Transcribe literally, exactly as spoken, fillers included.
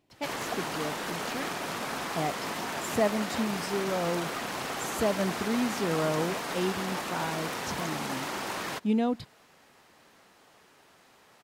text the Jill feature at seven two zero, seven three zero, eight five one zero. You know,